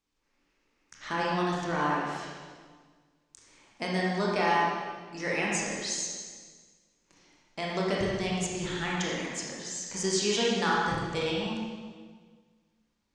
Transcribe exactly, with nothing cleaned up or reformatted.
how you want to thrive, and then look at your answers and look at the things behind your answers, because it's usually not the thing